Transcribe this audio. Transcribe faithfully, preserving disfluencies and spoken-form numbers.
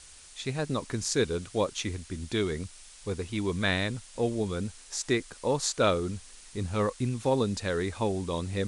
She had not considered what she had been doing, whether he were man or woman, stick or stone, in her involuntary hold on him.